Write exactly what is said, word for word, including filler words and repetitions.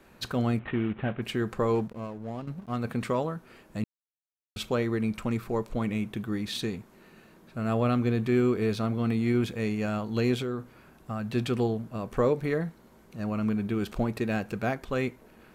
It's going to temperature probe uh, one on the controller, and display reading twenty-four point eight degrees C. So now what I'm going to do is I'm going to use a uh, laser uh, digital uh, probe here, and what I'm going to do is point it at the back plate,